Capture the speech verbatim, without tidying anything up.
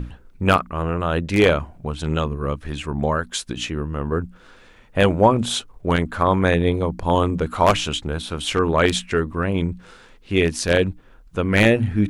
Not on an idea was another of his remarks that she remembered, and once, when commenting upon the cautiousness of Sir Leicester Grane, he had said, "The man who